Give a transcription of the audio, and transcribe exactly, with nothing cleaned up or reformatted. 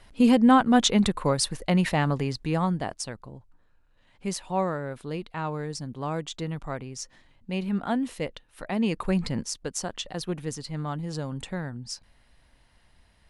He had not much intercourse with any families beyond that circle. His horror of late hours and large dinner parties made him unfit for any acquaintance but such as would visit him on his own terms.